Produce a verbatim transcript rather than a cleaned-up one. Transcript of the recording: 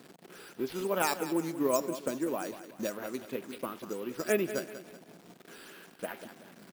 This is what happens when you grow up and spend your life never having to take responsibility for anything. Back to